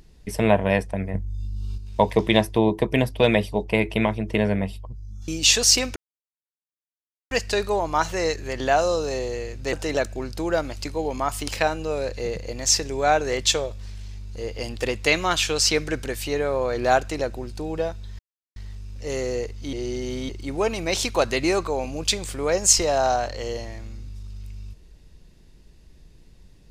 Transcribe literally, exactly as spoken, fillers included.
Hizo en las redes también. ¿O qué opinas tú? ¿Qué opinas tú de México? ¿Qué, qué imagen tienes de México? Y yo siempre estoy como más de- del lado de, de arte y la cultura, me estoy como más fijando eh, en ese lugar. De hecho, eh, entre temas yo siempre prefiero el arte y la cultura. Eh, y, y bueno, y México ha tenido como mucha influencia. eh,